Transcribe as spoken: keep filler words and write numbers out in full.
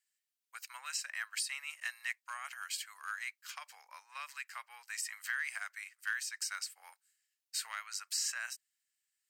with Melissa Ambrosini and Nick Broadhurst, who are a couple, a lovely couple. They seem very happy, very successful, so I was obsessed.